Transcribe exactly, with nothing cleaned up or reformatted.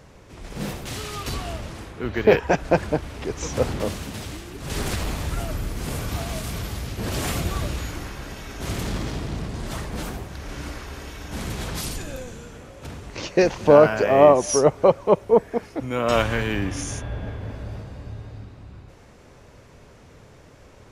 Ooh, good hit. Good stuff. Get fucked nice. up, bro. Nice.